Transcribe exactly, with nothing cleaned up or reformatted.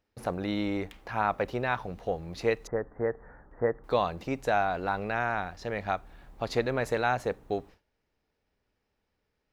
สำลีทาไปที่หน้าของผมเช็ดเช็ดเช็ดเช็ดก่อนที่จะล้างหน้าใช่ไหมครับพอเช็ดด้วยไมเซล่าเสร็จปุ๊บ